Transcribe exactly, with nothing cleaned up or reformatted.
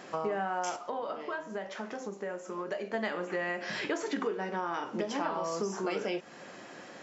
Yeah. Oh, who else was there? Charles was there also. The internet was there. It was such a good lineup. The lineup was so good.